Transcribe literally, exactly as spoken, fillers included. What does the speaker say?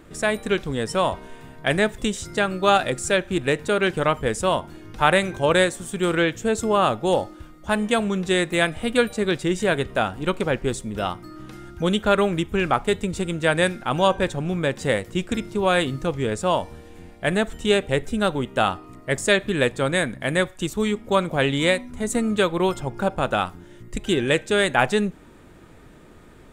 사이트를 통해서 엔에프티 시장과 엑스알피 레저를 결합해서 발행 거래 수수료를 최소화하고 환경 문제에 대한 해결책을 제시하겠다, 이렇게 발표했습니다. 모니카 롱 리플 마케팅 책임자는 암호화폐 전문 매체 디크립티와의 인터뷰에서 엔에프티에 베팅하고 있다. 엑스알피 레저는 엔에프티 소유권 관리에 태생적으로 적합하다. 특히 레저의 낮은